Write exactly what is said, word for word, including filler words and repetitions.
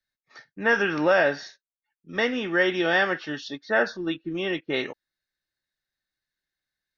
Nevertheless, many radio amateurs successfully communicate